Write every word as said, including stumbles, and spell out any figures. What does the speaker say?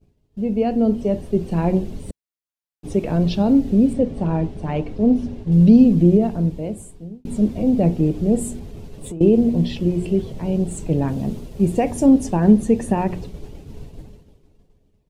Wir werden uns jetzt die Zahlen anschauen. Diese Zahl zeigt uns, wie wir am besten zum Endergebnis zehn und schließlich eins gelangen. Die sechsundzwanzig sagt,